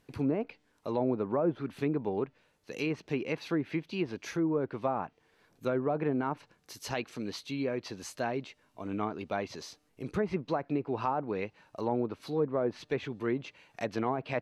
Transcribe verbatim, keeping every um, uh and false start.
maple neck, along with a rosewood fingerboard, the E S P F three fifty is a true work of art, though rugged enough to take from the studio to the stage on a nightly basis. Impressive black nickel hardware, along with the Floyd Rose special bridge, adds an eye-catching